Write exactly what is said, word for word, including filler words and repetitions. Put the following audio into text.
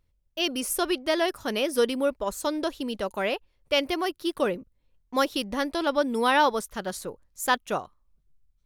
এই বিশ্ববিদ্যালয়খনে যদি মোৰ পচন্দ সীমিত কৰে তেন্তে মই কি কৰিম? মই সিদ্ধান্ত ল'ব নোৱৰা অৱস্থাত আছো। ছাত্ৰ